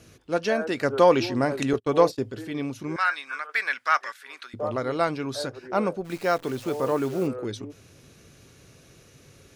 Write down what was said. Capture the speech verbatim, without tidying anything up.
La gente, i cattolici, ma anche gli ortodossi e perfino i musulmani, non appena il Papa ha finito di parlare all'Angelus, hanno pubblicato le sue parole ovunque su